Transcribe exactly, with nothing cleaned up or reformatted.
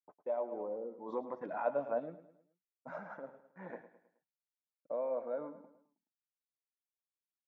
وبتاع و- وظبط القعدة فاهم. اه فاهم.